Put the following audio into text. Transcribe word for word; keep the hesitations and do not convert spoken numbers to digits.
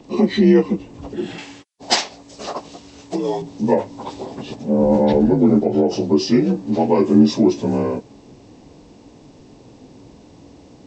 Лучше ехать. Да. Мы будем погружаться в бассейне. Вода это не свойственная